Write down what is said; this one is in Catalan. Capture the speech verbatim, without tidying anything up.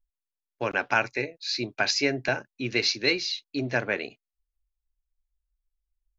Bonaparte s'impacienta i decideix intervenir.